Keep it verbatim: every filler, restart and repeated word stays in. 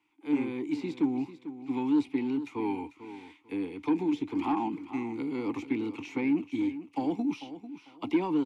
øh, i sidste uge. Du var ude og spille på øh, Pumpehuset i København, øh, og du spillede på Train i Aarhus. Og det har været